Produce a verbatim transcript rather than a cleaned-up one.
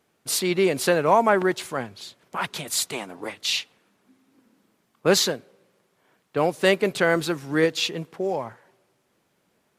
C D and send it to all my rich friends. But I can't stand the rich. Listen, don't think in terms of rich and poor.